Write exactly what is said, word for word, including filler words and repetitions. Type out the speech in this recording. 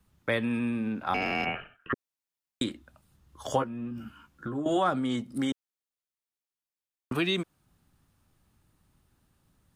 เป็นคนรู้ว่ามีมีพื้นที่